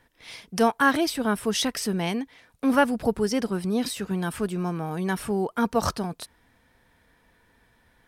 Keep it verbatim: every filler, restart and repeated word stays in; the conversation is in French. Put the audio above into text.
Dans Arrêt sur Info chaque semaine, on va vous proposer de revenir sur une info du moment, une info importante.